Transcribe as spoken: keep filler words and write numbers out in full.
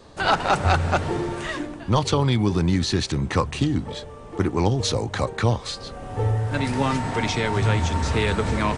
Not only will the new system cut queues, but it will also cut costs. Having one British Airways agent here looking after